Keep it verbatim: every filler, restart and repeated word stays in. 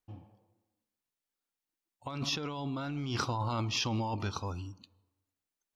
آنچه را من می‌خواهم شما بخواهید.